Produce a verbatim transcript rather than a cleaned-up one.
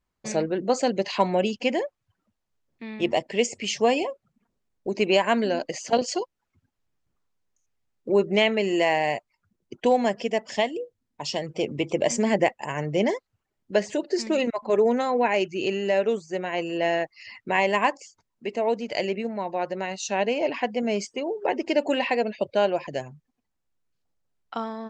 بصل، امم. بالبصل بتحمريه كده امم. يبقى كريسبي شويه، وتبقي عامله الصلصه. وبنعمل آه، تومه كده بخل، عشان ت- بتبقى اسمها دقه عندنا. بس وبتسلقي امم. المكرونه، وعادي الرز مع ال- مع العدس، بتقعدي تقلبيهم مع بعض مع الشعريه لحد ما يستووا، وبعد كده كل حاجه بنحطها لوحدها. اه.